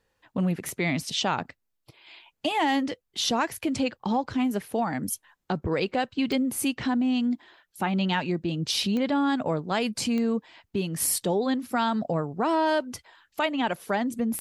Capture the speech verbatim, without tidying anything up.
when we've experienced a shock. And shocks can take all kinds of forms. A breakup you didn't see coming, finding out you're being cheated on or lied to, being stolen from or robbed, finding out a friend's been